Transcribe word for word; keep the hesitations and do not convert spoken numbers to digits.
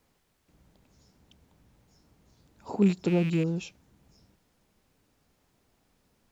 хули ты тогда делаешь